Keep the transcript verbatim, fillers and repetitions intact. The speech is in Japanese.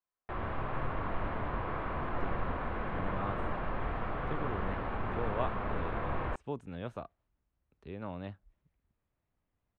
ということでね、今日は、えー、スポーツの良さっていうのをね、